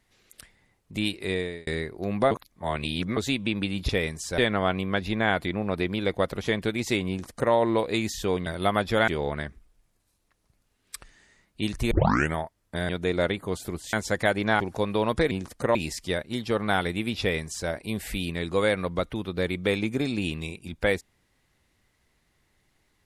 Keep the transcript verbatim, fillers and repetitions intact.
di eh, un bambino. Così i bimbi di Vicenza hanno immaginato in uno dei millequattrocento disegni il crollo e il sogno, la maggiorazione. Il tirano eh, della ricostruzione Cadinale sul condono per il crollo rischia il giornale di Vicenza. Infine il governo battuto dai ribelli grillini, il pezzo